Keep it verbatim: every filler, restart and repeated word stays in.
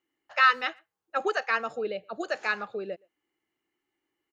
การไหมเอาผู้จัดการมาคุยเลยเอาผู้จัดการมาคุยเลย